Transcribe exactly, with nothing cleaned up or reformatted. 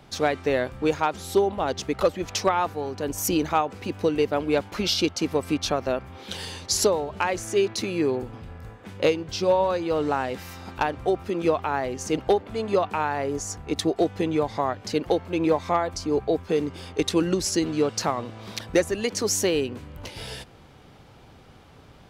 Right there, we have so much because we've traveled and seen how people live, and we are appreciative of each other. So I say to you, enjoy your life and open your eyes. In opening your eyes, it will open your heart. In opening your heart, you'll open, it will loosen your tongue. There's a little saying,